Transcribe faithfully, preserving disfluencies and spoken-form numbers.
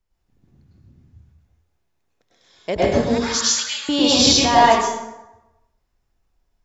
Это ты будешь петь, считать.